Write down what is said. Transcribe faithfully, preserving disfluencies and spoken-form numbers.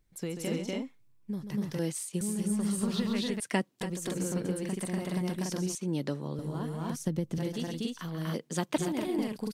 Cujete? No tak to je silné slovo, že žecka, to by som trénerka, to by si nedovolila o sebe tvrdiť, ale za trénerku